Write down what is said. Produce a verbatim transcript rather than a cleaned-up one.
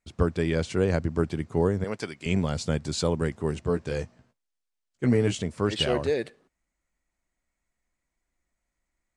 His birthday yesterday. Happy birthday to Corey. They went to the game last night to celebrate Corey's birthday. It's going to be an interesting first they hour. They sure did.